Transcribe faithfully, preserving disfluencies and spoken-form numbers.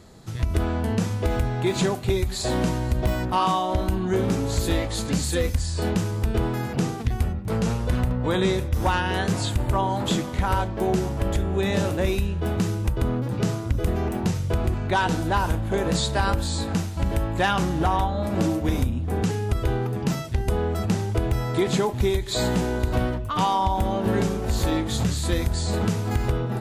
Get your kicks on Route sixty-six. Well, it winds from Chicago to L A. Got a lot of pretty stops down along the way. Get your kicks on Route sixty-six.